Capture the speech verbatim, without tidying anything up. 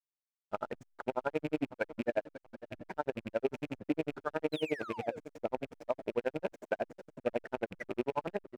Uh, it's crying, but yeah, it kind of knows he's being crying, and he has some, some awareness that, that I kind of drew on it.